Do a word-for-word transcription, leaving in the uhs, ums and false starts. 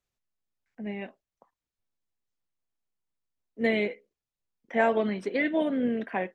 네. 네. 대학원은 이제 일본 갈